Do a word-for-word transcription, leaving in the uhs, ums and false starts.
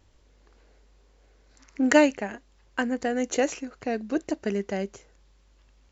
гайка а натана счастлив как будто полетать